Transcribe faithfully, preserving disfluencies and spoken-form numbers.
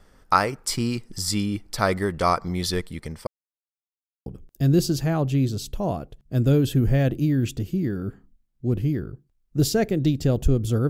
I T Z tiger dot music. You can find. And this is how Jesus taught, and those who had ears to hear would hear. The second detail to observe